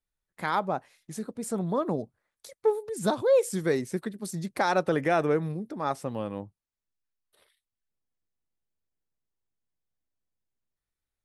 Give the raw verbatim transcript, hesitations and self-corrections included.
acaba, e você fica pensando, mano, que povo bizarro é esse, velho? Você fica, tipo assim, de cara, tá ligado? É muito massa, mano.